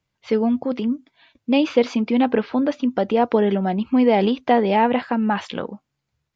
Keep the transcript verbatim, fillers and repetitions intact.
Según Cutting, Neisser sintió una profunda simpatía por el humanismo idealista de Abraham Maslow.